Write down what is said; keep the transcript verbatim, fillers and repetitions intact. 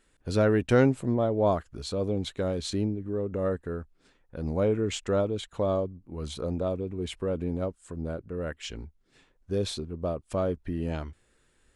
As I returned from my walk, the southern sky seemed to grow darker, and lighter stratus cloud was undoubtedly spreading up from that direction. This at about five p m